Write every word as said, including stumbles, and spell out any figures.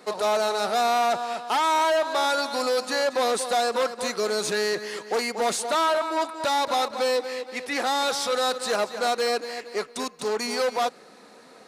আর মালগুলো যে বস্তায় ভর্তি করেছে ওই বস্তার মুখটা বাঁধবে। ইতিহাস শোনাচ্ছে আপনাদের, একটু দড়িও বাঁধ